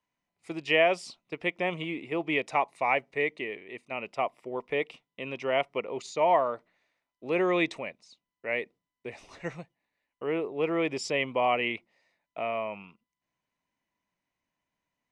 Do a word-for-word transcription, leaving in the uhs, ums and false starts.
for the Jazz to pick them. He, he'll be a top five pick, if not a top four pick in the draft. But Ausar, literally twins, right? They're literally, literally the same body. Um,